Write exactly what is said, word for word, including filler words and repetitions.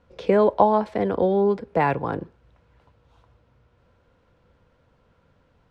Kill off an old bad one.